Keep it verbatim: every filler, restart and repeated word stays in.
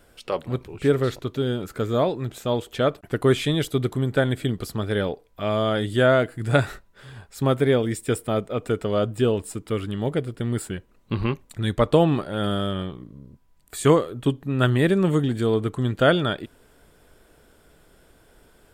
штабно вот получилось. Первое, что ты сказал, написал в чат, такое ощущение, что документальный фильм посмотрел. А я, когда смотрел, естественно, от, от этого отделаться тоже не мог, от этой мысли. Угу. Ну и потом э, все тут намеренно выглядело документально.